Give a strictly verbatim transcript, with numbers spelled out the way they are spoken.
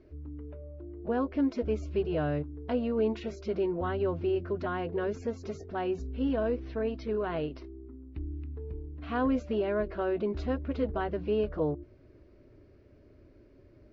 Welcome to this video. Are you interested in why your vehicle diagnosis displays P zero three two eight? How is the error code interpreted by the vehicle?